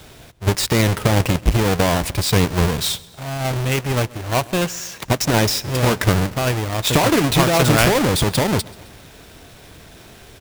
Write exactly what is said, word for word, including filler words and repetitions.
with Stan Kroenke peeled off to Saint Louis? Uh, maybe like The Office. That's nice. It's yeah, more current. Probably The Office. Started in two thousand four, though, so it's almost